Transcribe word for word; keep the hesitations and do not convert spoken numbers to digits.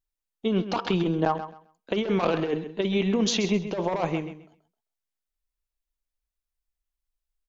inṭaq yenna: ay Ameɣlal, ay Illu n Sidi Dda Bṛahim!